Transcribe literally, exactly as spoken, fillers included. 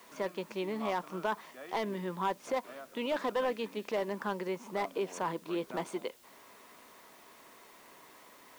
Agentliyinin həyatında ən mühüm hadisə dünya xəbər agentliklərinin konqresinə ev sahibliyi etməsidir.